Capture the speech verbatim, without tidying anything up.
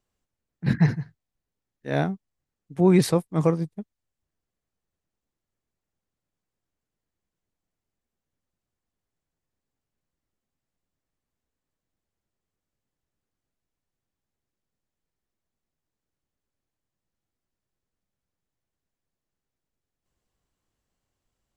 ¿Ya? Ubisoft, mejor dicho.